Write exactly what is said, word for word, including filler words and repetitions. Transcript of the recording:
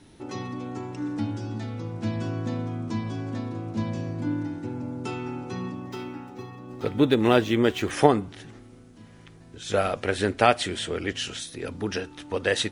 Kad budem mlađi imaću fond za prezentaciju svoje ličnosti, a budžet po deset